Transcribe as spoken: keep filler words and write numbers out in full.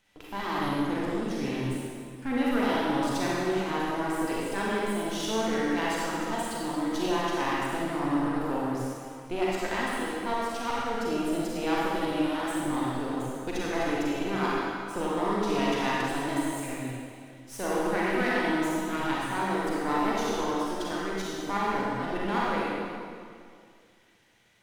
fat and critical nutrients. Carnivore animals generally have more acidic stomachs and shorter gastrointestinal or G I tracts than normal herbivores. The extra acid helps chop proteins into the alpha-beta amino acid molecules, which are readily taken up, so a long G I tract is unnecessary. So, carnivore animals cannot have salads or raw vegetables which are rich in fiber and would not rate